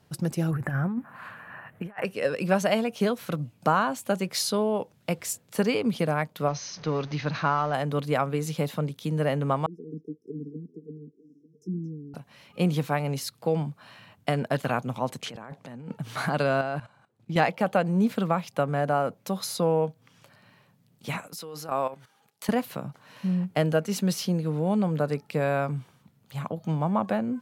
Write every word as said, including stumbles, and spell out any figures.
het met jou gedaan? Ja, ik, ik was eigenlijk heel verbaasd dat ik zo extreem geraakt was door die verhalen en door die aanwezigheid van die kinderen en de mama. In de gevangenis kom en uiteraard nog altijd geraakt ben. Maar uh, ja, ik had dat niet verwacht dat mij dat toch zo, ja, zo zou treffen. Hmm. En dat is misschien gewoon omdat ik uh, ja, ook mama ben.